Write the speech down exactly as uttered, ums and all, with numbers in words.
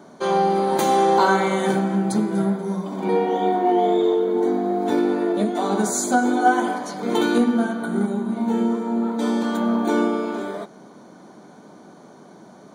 I am to know in all the sunlight in my grove.